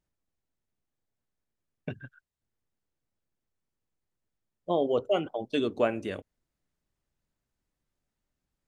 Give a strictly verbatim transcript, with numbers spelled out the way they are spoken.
哦，我赞同这个观点。